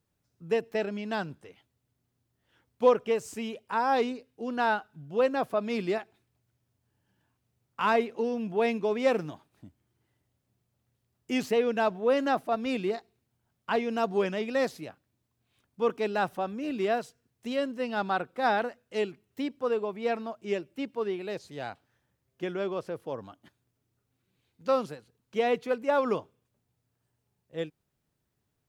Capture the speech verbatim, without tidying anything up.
determinante. Porque si hay una buena familia, hay un buen gobierno. Y si hay una buena familia, hay una buena iglesia. Porque las familias tienden a marcar el tipo de gobierno y el tipo de iglesia que luego se forman. Entonces, ¿qué ha hecho el diablo? El